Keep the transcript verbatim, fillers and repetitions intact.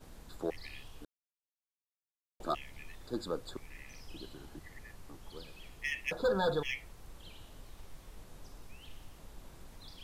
four, five. It takes about two to get through the quick. I can't imagine.